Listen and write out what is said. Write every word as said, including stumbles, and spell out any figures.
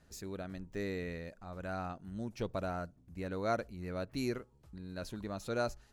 Seguramente habrá mucho para dialogar y debatir. En las últimas horas